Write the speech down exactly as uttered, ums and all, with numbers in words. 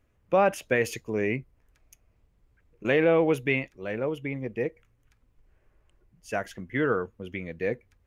But basically, Layla was being Layla was being a dick. Zach's computer was being a dick.